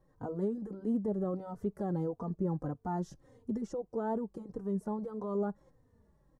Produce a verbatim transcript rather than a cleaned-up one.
Além de líder da União Africana, é o campeão para a paz e deixou claro que a intervenção de Angola